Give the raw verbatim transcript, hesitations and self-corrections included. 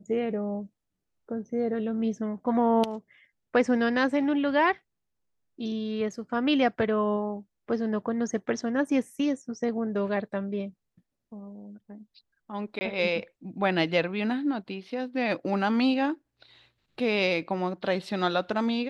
Considero, considero lo mismo, como pues uno nace en un lugar y es su familia, pero pues uno conoce personas y es, sí es su segundo hogar también. Correcto. Aunque, bueno, ayer vi unas noticias de una amiga que como traicionó a la otra amiga